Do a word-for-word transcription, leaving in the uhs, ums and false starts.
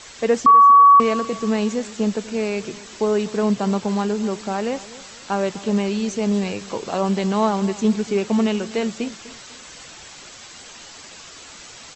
Pero sí, pero sí, lo que tú me dices, siento que puedo ir preguntando como a los locales, a ver qué me dicen y me, a dónde no, a dónde sí, inclusive como en el hotel, ¿sí?